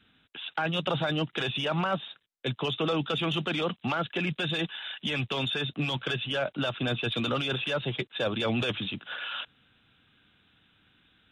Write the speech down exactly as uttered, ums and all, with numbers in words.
año tras año crecía más el costo de la educación superior, más que el I P C, y entonces no crecía la financiación de la universidad, se, se abría un déficit.